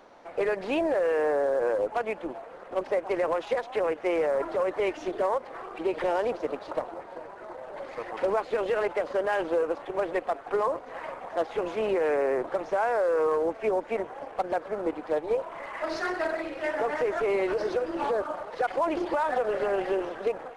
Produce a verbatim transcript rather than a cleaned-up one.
Et le jean, euh, pas du tout. Donc ça a été les recherches qui ont été, euh, qui ont été excitantes. Puis d'écrire un livre, c'est excitant. De voir surgir les personnages, parce que moi je n'ai pas de plan, ça surgit euh, comme ça, euh, au fil, au fil, pas de la plume mais du clavier. Donc c'est, j'apprends l'histoire, je, je, je, je,